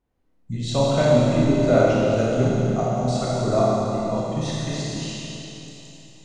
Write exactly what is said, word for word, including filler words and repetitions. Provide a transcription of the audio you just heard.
Il s'entraîne au pilotage des avions à Pensacola et Corpus Christi.